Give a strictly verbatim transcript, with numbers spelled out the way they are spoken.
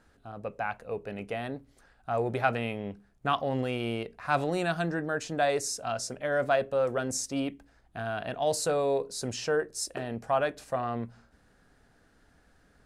uh, but back open again. Uh, we'll be having not only Javelina one hundred merchandise, uh, some Aravaipa, Run Steep, uh, and also some shirts and product from